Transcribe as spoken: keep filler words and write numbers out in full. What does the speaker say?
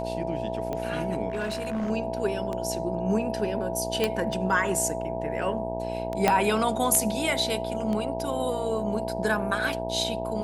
divertido, gente, é fofinho. Eu achei ele muito emo no segundo, muito emo. Eu disse, tchê, tá demais isso aqui, entendeu? E aí eu não consegui, achei aquilo muito, muito dramático,